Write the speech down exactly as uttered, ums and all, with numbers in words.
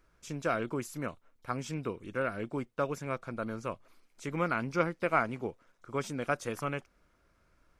진짜 알고 있으며 당신도 이를 알고 있다고 생각한다면서 지금은 안주할 때가 아니고 그것이 내가 재선에